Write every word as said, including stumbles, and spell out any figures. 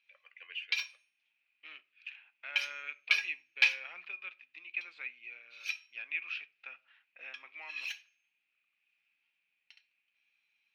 لا ما تكملش فيها. امم آه طيب آه هل تقدر تديني كده زي آه يعني روشتة آه مجموعة من